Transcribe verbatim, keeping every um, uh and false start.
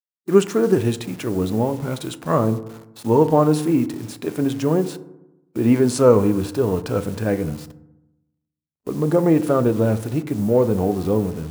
It was true that his teacher was long past his prime, slow upon his feet, and stiff in his joints, but even so he was still a tough antagonist. But Montgomery had found at last that he could more than hold his own with him.